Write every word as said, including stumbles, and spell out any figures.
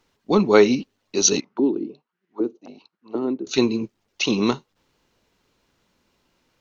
One way is a bully with the non-defending team.